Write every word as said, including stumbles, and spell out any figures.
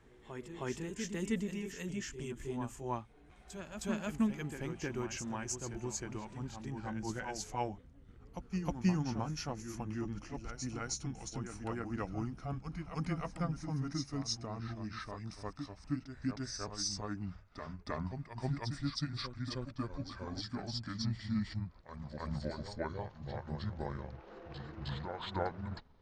Heute, Heute stellte die D F L die Spielpläne vor. Zur Eröffnung, Zur Eröffnung empfängt der deutsche Meister Borussia Dortmund den Hamburger S V. Ob die, Ob die junge Mannschaft von Jürgen Klopp die Leistung aus dem Vorjahr wiederholen kann und den, und den Abgang von Mittelfeldstar Louis Schein verkraftet, wird der Herbst zeigen. Dann, dann kommt, am, kommt am vierzehnten Spieltag der Pokalsieger aus Gelsenkirchen. Eine Woche, Eine Woche vorher warten die Bayern. Die, die starten